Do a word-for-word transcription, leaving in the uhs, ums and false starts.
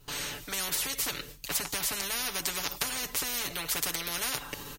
Mais ensuite, cette personne-là va devoir arrêter donc cet aliment-là